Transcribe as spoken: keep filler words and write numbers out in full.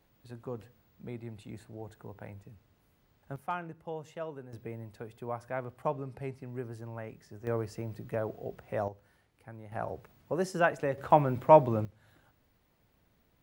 is a good medium to use for watercolour painting. And finally, Paul Sheldon has been in touch to ask, I have a problem painting rivers and lakes as they always seem to go uphill. Can you help? Well, this is actually a common problem